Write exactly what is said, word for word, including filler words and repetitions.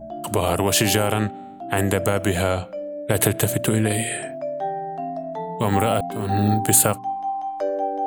أخبار وشجارا عند بابها لا تلتفت إليه، وامرأة بساق